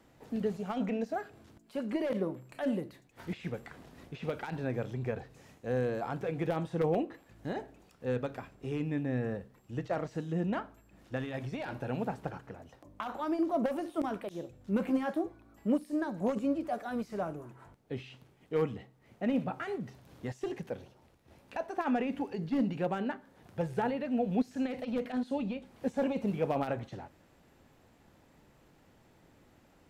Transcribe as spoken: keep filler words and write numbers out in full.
እንደዚህ ሃንግ እንስራ ችግር የለውም ቀልድ እሺ በቃ እሺ በቃ አንድ ነገር ልንገር አንተ እንግዳም ስለሆንክ በቃ ይሄንን ልጨርስልህና ለሌላ ጊዜ አንተ ደግሞ ታስተካክላለህ አቋሜን እንኳን በፍጹም አልቀየርም ምክንያቱም ሙስና ጎጂ እንጂ ጠቃሚ ስላልሆነ እሺ ይኸውልህ እኔ በአንድ የስልክ ጥሪ ቀጥታ መሬቱ እጅ እንዲገባና በዛ ላይ ደግሞ ሙስና የጠየቀን ሰውዬ እስር ቤት እንዲገባ ማድረግ ይችላል